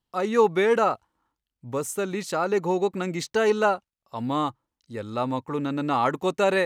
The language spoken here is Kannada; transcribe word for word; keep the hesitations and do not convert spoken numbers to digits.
ಅಯ್ಯೋ ಬೇಡ! ಬಸ್ಸಲ್ಲಿ ಶಾಲೆಗ್ ಹೋಗೋಕ್ ನಂಗಿಷ್ಟ ಇಲ್ಲ. ಅಮ್ಮಾ, ಎಲ್ಲ ಮಕ್ಳು ನನ್ನನ್ನ ಆಡ್ಕೊತಾರೆ.